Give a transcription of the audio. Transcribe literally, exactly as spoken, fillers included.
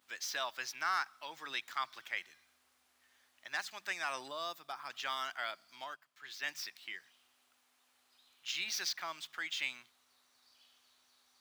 itself is not overly complicated. And that's one thing that I love about how John, uh, Mark presents it here. Jesus comes preaching